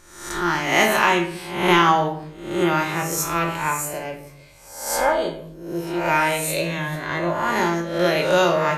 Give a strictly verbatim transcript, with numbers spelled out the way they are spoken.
Uh, as I now, you know, I have this podcast that I've started with you guys, and I don't want to, like, oh, I